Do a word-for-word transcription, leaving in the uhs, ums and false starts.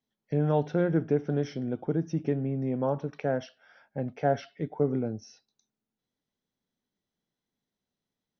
In an alternative definition, liquidity can mean the amount of cash and cash equivalents.